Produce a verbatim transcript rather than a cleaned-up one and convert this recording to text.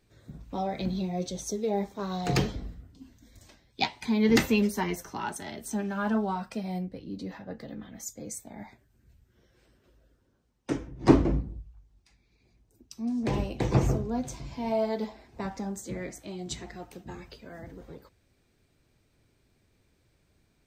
while we're in here just to verify. Yeah, kind of the same size closet. So not a walk-in, but you do have a good amount of space there. All right, so let's head back downstairs and check out the backyard really quick.